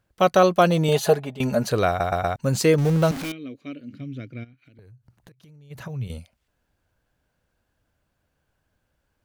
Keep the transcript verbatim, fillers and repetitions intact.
पातालपानीनि सोरगिदिं ओनसोला मोनसे मुंदांखा लावखार ओंखाम जाग्रा आरो ट्रेकिंनि थावनि।